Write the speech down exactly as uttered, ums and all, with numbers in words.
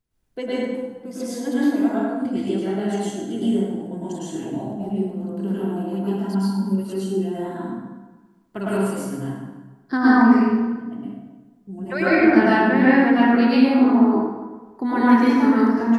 Pues, pues uno no trabaja con que lleva la su vida con otros novio, con otro novio, y más como fue su vida profesional. Ah, ok. Como le Yo voy a preguntar, pero la arruiné como, como la fiesta me gusta mucho.